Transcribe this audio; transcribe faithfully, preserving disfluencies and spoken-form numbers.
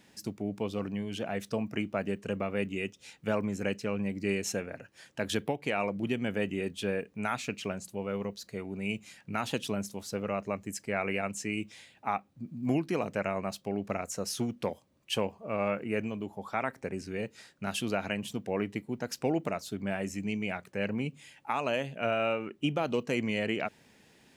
vstupu upozorňujú, že aj v tom prípade treba vedieť veľmi zreteľne, kde je sever. Takže pokiaľ budeme vedieť, že naše členstvo v Európskej únii, naše členstvo v Severoatlantickej aliancii a multilaterálna spolupráca sú to, čo jednoducho charakterizuje našu zahraničnú politiku, tak spolupracujme aj s inými aktérmi, ale iba do tej miery,